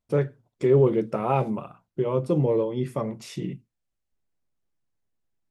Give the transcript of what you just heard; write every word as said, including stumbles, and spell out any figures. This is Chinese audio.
再给我一个答案嘛，不要这么容易放弃。